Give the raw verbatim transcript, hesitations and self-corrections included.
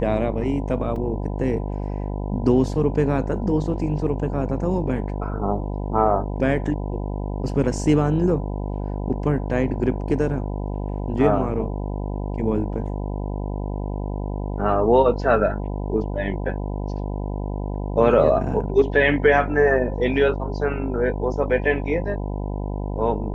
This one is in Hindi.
प्यारा भाई। तब आ वो कितने दो सौ रुपए का आता, दो सौ तीन सौ रुपए का आता था वो बैट। हाँ हाँ बैट लो, उस पर रस्सी बांध लो ऊपर टाइट ग्रिप की तरह, जे हाँ मारो की बॉल पे। हाँ वो अच्छा था उस टाइम पे। और अ, यार उस टाइम पे आपने एनुअल फंक्शन वो सब अटेंड किए थे? और